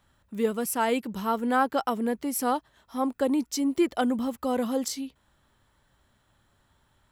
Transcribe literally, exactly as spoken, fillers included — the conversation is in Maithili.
व्यावसायिक भावनाक अवनतिसँ हम कनि चिन्तित अनुभव कऽ रहल छी।